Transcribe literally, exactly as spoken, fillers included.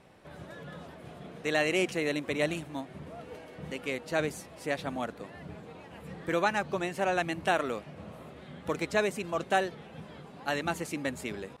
de la derecha y del imperialismo de que Chávez se haya muerto. Pero van a comenzar a lamentarlo, porque Chávez inmortal además es invencible.